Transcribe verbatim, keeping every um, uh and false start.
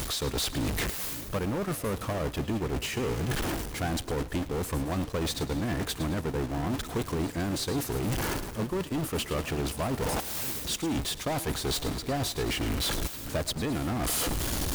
so to speak. But in order for a car to do what it should, transport people from one place to the next whenever they want, quickly and safely, a good infrastructure is vital. Streets, traffic systems, gas stations. That's been enough.